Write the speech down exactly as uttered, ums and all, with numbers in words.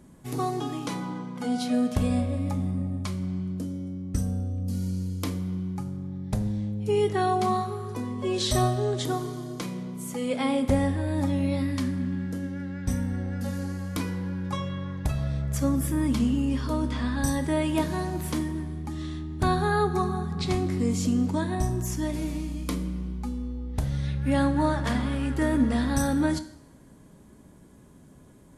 梦里的秋天，遇到我一生中最爱的人，从此以后他的样子把我整颗心灌醉，让我爱得那么